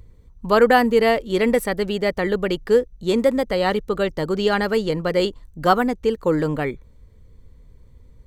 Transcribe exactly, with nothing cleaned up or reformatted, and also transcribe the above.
வருடாந்திர இரண்டு சதவீத தள்ளுபடிக்கு எந்தெந்த தயாரிப்புகள் தகுதியானவை என்பதை கவனத்தில் கொள்ளுங்கள்.